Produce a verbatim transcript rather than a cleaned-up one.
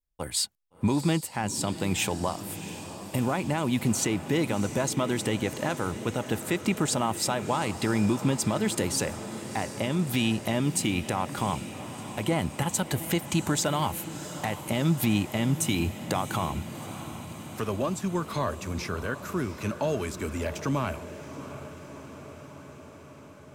Movement has something she'll love. And right now you can save big on the best Mother's Day gift ever with up to fifty percent off site-wide during Movement's Mother's Day sale at M V M T dot com. Again, that's up to fifty percent off at M V M T dot com. For the ones who work hard to ensure their crew can always go the extra mile.